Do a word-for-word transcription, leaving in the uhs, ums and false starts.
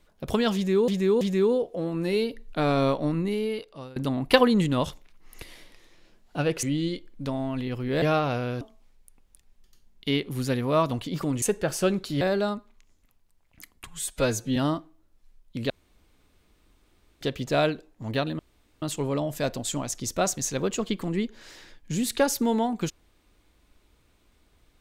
La première vidéo, vidéo, vidéo, on est, euh, on est euh, dans Caroline du Nord, avec lui dans les ruelles, euh, et vous allez voir, donc il conduit cette personne qui, elle, tout se passe bien, il garde capital, on garde les mains sur le volant, on fait attention à ce qui se passe, mais c'est la voiture qui conduit jusqu'à ce moment que je